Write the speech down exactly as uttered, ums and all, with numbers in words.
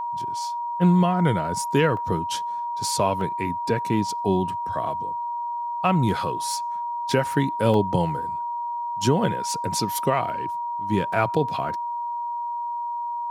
changes and modernize their approach to solving a decades-old problem. I'm your host, Jeffrey L. Bowman. Join us and subscribe via Apple Podcasts.